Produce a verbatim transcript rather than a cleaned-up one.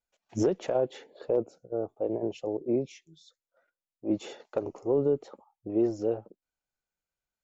The judge had uh, financial issues, which concluded with the